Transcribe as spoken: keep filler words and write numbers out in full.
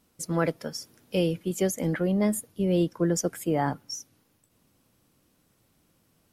Muertos, edificios en ruinas y vehículos oxidados.